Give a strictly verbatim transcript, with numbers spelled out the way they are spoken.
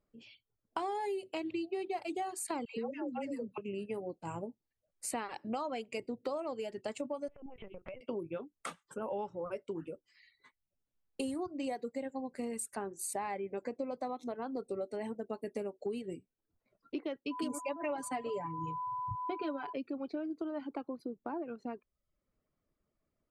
Ay, el niño ya, ella salió, mi amor, y dejó el niño botado. O sea, no ven que tú todos los días te estás chupando este muchacho que es tuyo. Pero, ojo, es tuyo. Y un día tú quieres como que descansar y no es que tú lo estás abandonando, tú lo estás dejando para que te lo cuide. Y que, y que, Y siempre va a salir alguien. es que, va- y que muchas veces tú lo dejas estar con sus padres, o sea,